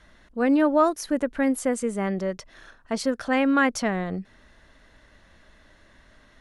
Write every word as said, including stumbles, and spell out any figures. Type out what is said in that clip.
When your waltz with the princess is ended, I shall claim my turn.